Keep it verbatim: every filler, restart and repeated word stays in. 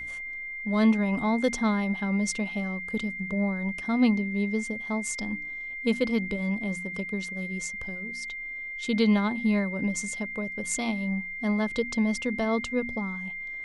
wondering all the time how Mister Hale could have borne coming to revisit Helston, if it had been as the vicar's lady supposed. She did not hear what Missus Hepworth was saying, and left it to Mister Bell to reply,